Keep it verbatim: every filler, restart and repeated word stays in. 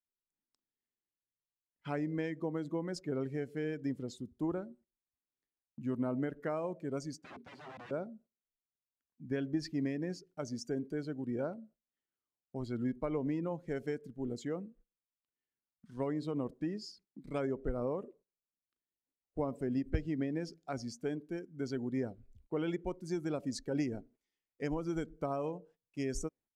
Jaime Gómez Gómez, que era el jefe de infraestructura. Journal Mercado, que era asistente de seguridad. Delvis Jiménez, asistente de seguridad. José Luis Palomino, jefe de tripulación. Robinson Ortiz, radiooperador. Juan Felipe Jiménez, asistente de seguridad. ¿Cuál es la hipótesis de la Fiscalía? Hemos detectado que estas